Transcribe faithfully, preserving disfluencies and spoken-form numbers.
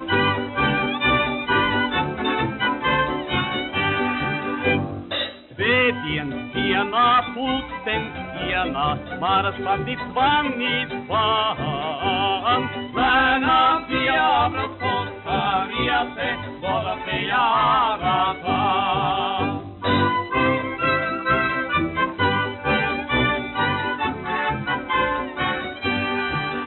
Пена путем пена, марша битва митван. Лена диабра скоскариате, вода пеярата.